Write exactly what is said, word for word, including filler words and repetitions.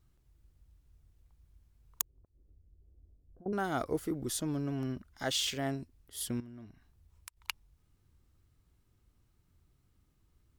Kwan a ofi bosom no mu ahyerɛn sum no mu.